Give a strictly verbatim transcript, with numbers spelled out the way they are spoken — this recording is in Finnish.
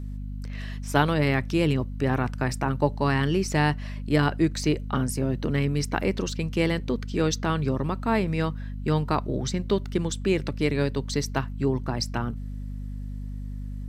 Sanoja ja kielioppia ratkaistaan koko ajan lisää ja yksi ansioituneimmista etruskin kielen tutkijoista on Jorma Kaimio, jonka uusin tutkimus piirtokirjoituksista julkaistaan.